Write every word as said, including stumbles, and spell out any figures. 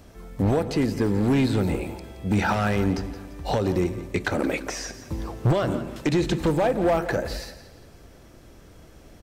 What is the reasoning behind holiday economics? One, it is to provide workers